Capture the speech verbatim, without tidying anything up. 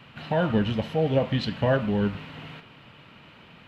cardboard, just a folded up piece of cardboard.